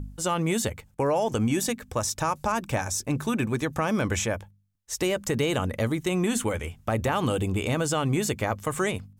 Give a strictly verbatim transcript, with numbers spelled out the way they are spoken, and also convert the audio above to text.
Amazon Music for all the music plus top podcasts included with your Prime membership. Stay up to date on everything newsworthy by downloading the Amazon Music app for free